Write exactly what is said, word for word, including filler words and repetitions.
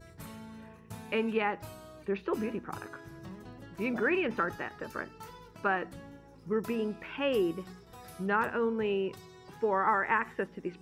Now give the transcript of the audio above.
And yet, they're still beauty products. The ingredients aren't that different, but we're being paid not only for our access to these